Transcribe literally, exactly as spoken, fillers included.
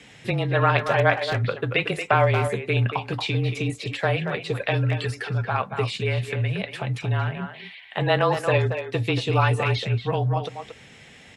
in the right direction, but the biggest barriers have been opportunities to train, which have only just come about this year for me at twenty-nine, and then also the visualization of role models.